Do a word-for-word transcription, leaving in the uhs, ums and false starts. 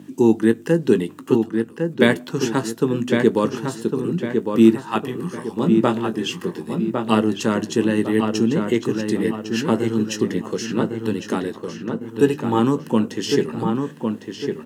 ও গ্রেপ্তার দৈনিক ও গ্রেপ্তার ব্যর্থ স্বাস্থ্যমন্ত্রীকে বরখাস্ত করুন বীর হাবিবুর রহমান বাংলাদেশ প্রতিদিন। আরো চার জেলায় রেড জোনে একুশ দিনের সাধারণ ছুটি ঘোষণা। দৈনিক কালের ঘোষণা। দৈনিক মানব কণ্ঠের শিরোনাম। মানব কণ্ঠের শিরোনাম।